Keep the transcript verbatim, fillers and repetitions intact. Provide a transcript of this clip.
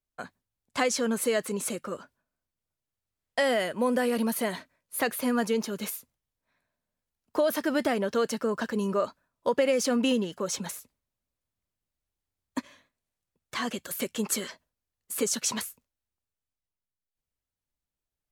対象の制圧に成功。ええ、問題ありません。作戦は順調です。工作部隊の到着を確認後、オペレーション ビー に移行します。ターゲット接近中。接触します。